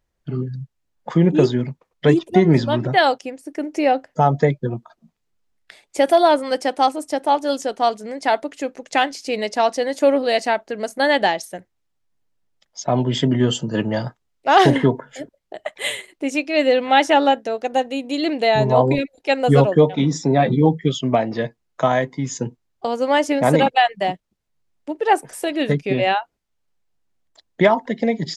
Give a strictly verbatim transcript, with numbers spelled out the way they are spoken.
Hmm. Kuyunu Yiğit, kazıyorum. Yiğit Rakip değil tamam miyiz ben bir burada? daha okuyayım sıkıntı yok. Tamam, tekrar oku. Çatal ağzında çatalsız çatalcalı çatalcının çarpık çurpuk çan çiçeğine çalçanı Çoruhlu'ya çarptırmasına ne dersin? Sen bu işi biliyorsun derim ya. Çok iyi okuyorsun. Teşekkür ederim. Maşallah de o kadar değil değilim de yani Vallahi, okuyamıyorken nazar yok yok, oluyor. iyisin ya. İyi okuyorsun bence. Gayet iyisin. O zaman şimdi sıra Yani bende. Bu biraz kısa gözüküyor peki, ya. bir alttakine geç